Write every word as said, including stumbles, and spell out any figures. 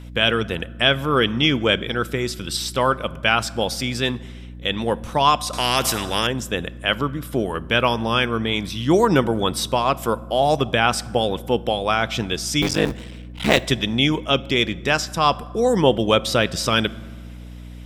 better than ever, a new web interface for the start of the basketball season, and more props, odds, and lines than ever before. BetOnline remains your number one spot for all the basketball and football action this season. Head to the new updated desktop or mobile website to sign up